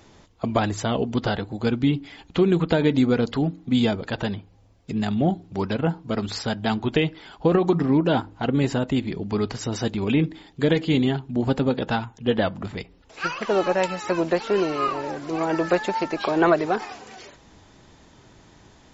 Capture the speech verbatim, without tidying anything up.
Abbaan isaa obbo Taarikuu Garbii toonni kutaa gadii baratu biyyaa baqatani. Inni ammoo boodarra barumsa isaa addaan kutee Horroo Guduruudhaa harmee isaatii fi obboloota isaa sadii waliin gara Keeniyaa buufata baqataa Dadaab dhufe. Buufata baqataa keessa guddachuun dubbachuuf xiqqoo nama dhiba.